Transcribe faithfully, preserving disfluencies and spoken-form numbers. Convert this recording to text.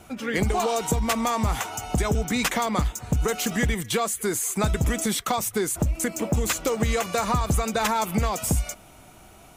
In the words of my mama, there will be karma. Retributive justice, not the British custis. Typical story of the haves and the have-nots.